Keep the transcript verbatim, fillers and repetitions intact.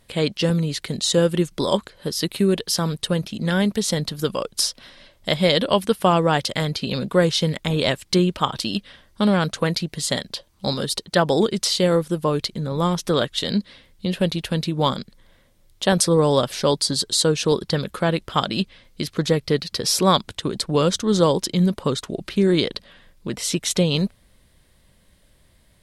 Kate, Germany's Conservative bloc has secured some twenty-nine percent of the votes, ahead of the far-right anti-immigration A F D party on around twenty percent, almost double its share of the vote in the last election in twenty twenty-one. Chancellor Olaf Scholz's Social Democratic Party is projected to slump to its worst result in the post-war period, with sixteen